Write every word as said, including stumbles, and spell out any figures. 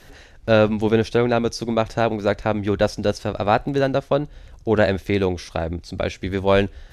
ähm, wo wir eine Stellungnahme zugemacht haben und gesagt haben, jo, das und das erwarten wir dann davon. Oder Empfehlungen schreiben. Zum Beispiel, wir wollen